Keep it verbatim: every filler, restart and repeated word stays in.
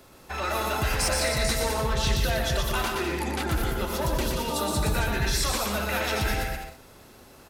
Порой соседи спорно считают, что акты куплены, но фонды сдутся с годами лишь соком накачанный.